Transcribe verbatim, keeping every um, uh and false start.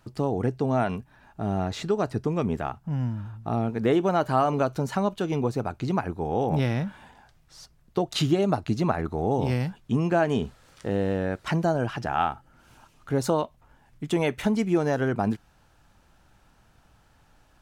부터 오랫동안 아, 시도가 됐던 겁니다. 음. 아, 네이버나 다음 같은 상업적인 곳에 맡기지 말고 예. 또 기계에 맡기지 말고 예. 인간이 에, 판단을 하자. 그래서 일종의 편집위원회를 만들